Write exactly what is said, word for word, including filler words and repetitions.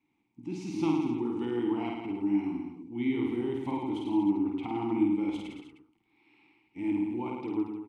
This is something we're very wrapped around. We are very focused on the retirement investor and what the re-